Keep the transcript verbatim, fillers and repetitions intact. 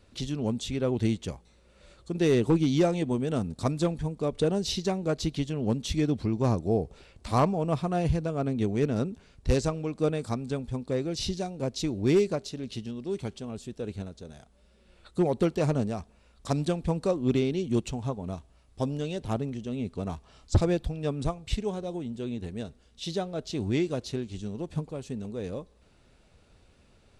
기준 원칙이라고 돼 있죠. 근데 거기 이 항에 보면은 감정평가업자는 시장가치 기준 원칙에도 불구하고 다음 어느 하나에 해당하는 경우에는 대상 물건의 감정평가액을 시장가치 외의 가치를 기준으로 결정할 수 있다 이렇게 해놨잖아요. 그럼 어떨 때 하느냐? 감정평가 의뢰인이 요청하거나 법령에 다른 규정이 있거나 사회통념상 필요하다고 인정이 되면 시장가치 외의 가치를 기준으로 평가할 수 있는 거예요.